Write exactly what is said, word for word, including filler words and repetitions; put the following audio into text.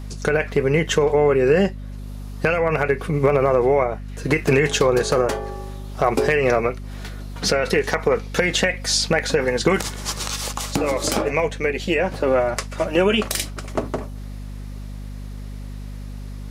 got active and neutral already there. The other one I had to run another wire to get the neutral on this other um, heating element. So I did a couple of pre-checks, make sure everything is good. So I'll set the multimeter here to uh, continuity.